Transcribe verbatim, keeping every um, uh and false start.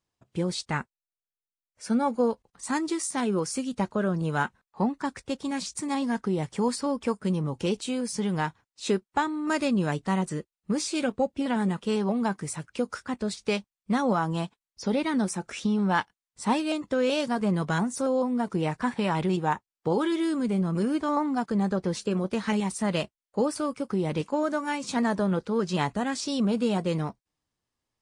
発表した。その後、さんじゅっさいを過ぎた頃には、本格的な室内楽や協奏曲にも傾注するが、出版までには至らず、むしろポピュラーな軽音楽作曲家として名を挙げ、それらの作品は、サイレント映画での伴奏音楽やカフェあるいは、ボールルームでのムード音楽などとしてもてはやされ、放送局やレコード会社などの当時新しいメディアでの